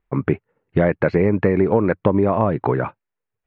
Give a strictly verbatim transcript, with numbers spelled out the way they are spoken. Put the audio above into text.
ja että se enteili onnettomia aikoja.